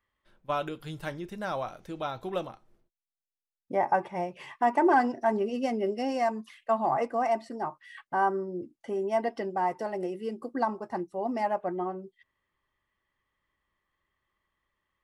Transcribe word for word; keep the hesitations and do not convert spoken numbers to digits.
và được hình thành như thế nào ạ, thưa bà Cúc Lâm ạ? Dạ, yeah, ok. À, cảm ơn à, những ý những cái um, câu hỏi của em Xuân Ngọc. Um, thì như em đã trình bày, tôi là nghị viên Cúc Lâm của thành phố Maribyrnong,